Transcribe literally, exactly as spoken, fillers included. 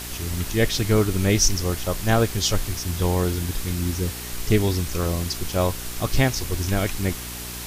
If you actually go to the Mason's Workshop, now they're constructing some doors in between these uh, tables and thrones, which I'll I'll cancel because now I can make